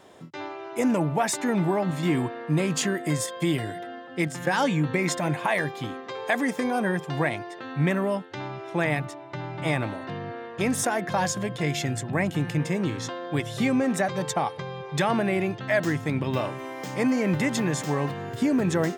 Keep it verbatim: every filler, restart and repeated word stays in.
In the Western worldview, nature is feared. Its value based on hierarchy, everything on Earth ranked, mineral, plant, animal. Inside classifications, ranking continues, with humans at the top, dominating everything below. In the indigenous world, humans are an